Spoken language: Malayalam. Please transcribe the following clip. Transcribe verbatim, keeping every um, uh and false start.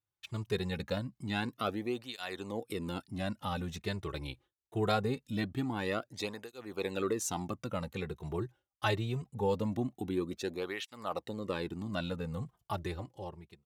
ഭക്ഷണം തിരഞ്ഞെടുക്കാൻ ഞാൻ അവിവേകി ആയിരുന്നോ എന്ന് ഞാൻ ആലോചിക്കാൻ തുടങ്ങി. കൂടാതെ, ലഭ്യമായ ജനിതക വിവരങ്ങളുടെ സമ്പത്ത് കണക്കിലെടുക്കുമ്പോൾ അരിയും ഗോതമ്പും ഉപയോഗിച്ച് ഗവേഷണം നടത്തുന്നതായിരുന്നു നല്ലതെന്നും അദ്ദേഹം ഓർമ്മിക്കുന്നു.